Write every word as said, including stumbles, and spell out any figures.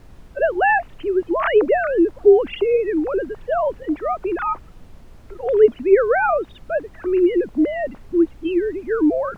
But at last he was lying down in the cool shade in one of the cells and dropping off, only to be aroused by the coming in of Ned, who was eager to hear more.